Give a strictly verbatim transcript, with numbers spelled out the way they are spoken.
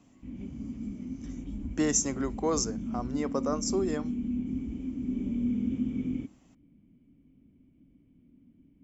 песня глюкозы а мне потанцуем